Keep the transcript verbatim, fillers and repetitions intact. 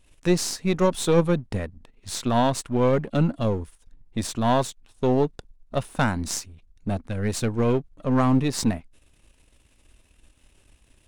This he drops over dead, his last word an oath, his last thought a fancy that there is a rope around his neck.